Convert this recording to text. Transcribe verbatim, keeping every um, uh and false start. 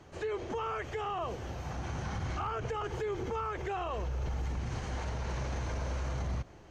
Tupaco! Aldo Tupaco!